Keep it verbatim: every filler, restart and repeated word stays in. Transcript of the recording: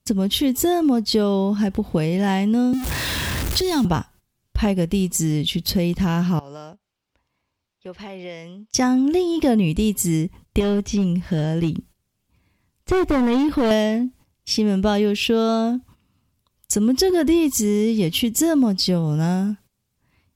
怎么去这么久还不回来呢？这样吧，派个弟子去催他好了。又派人将另一个女弟子丢进河里。再等了一会儿，西门豹又说，怎么这个弟子也去这么久呢？